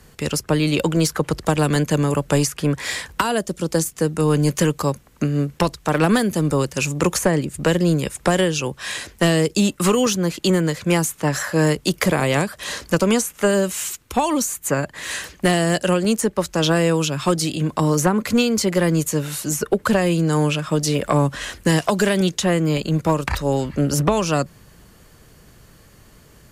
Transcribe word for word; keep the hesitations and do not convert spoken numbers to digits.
Rozpalili ognisko pod Parlamentem Europejskim, ale te protesty były nie tylko pod Parlamentem, były też w Brukseli, w Berlinie, w Paryżu i w różnych innych miastach i krajach. Natomiast w Polsce rolnicy powtarzają, że chodzi im o zamknięcie granicy z Ukrainą, że chodzi o ograniczenie importu zboża,